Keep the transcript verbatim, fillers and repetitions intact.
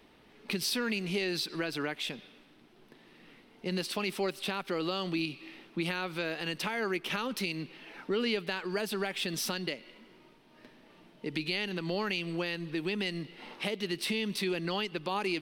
concerning his resurrection. In this twenty-fourth chapter alone, we, we have a, an entire recounting really of that resurrection Sunday. It began in the morning when the women head to the tomb to anoint the body of